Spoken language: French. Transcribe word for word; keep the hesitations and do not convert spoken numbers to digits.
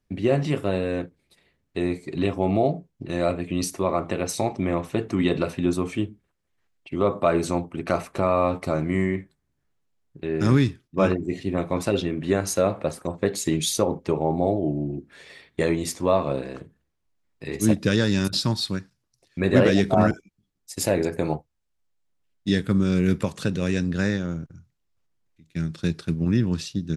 bien lire euh, euh, les romans euh, avec une histoire intéressante, mais en fait où il y a de la philosophie. Tu vois, par exemple, Kafka, Camus, Ah euh, tu oui, vois, ouais. les écrivains comme ça, j'aime bien ça parce qu'en fait, c'est une sorte de roman où il y a une histoire euh, et ça. Oui, derrière, il y a un sens, ouais. Mais Oui, bah, derrière, il y a comme le, bah, c'est ça exactement. il y a comme euh, le portrait d'Oriane Gray, euh, qui est un très très bon livre aussi de,